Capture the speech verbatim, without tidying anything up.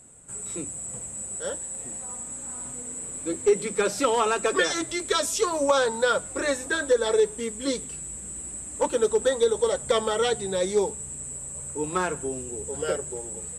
Hein? Donc, éducation, on a Mais éducation, wana, président de la République. Ok, ne kobenge le camarade na yo. Omar Bongo. Omar Bongo.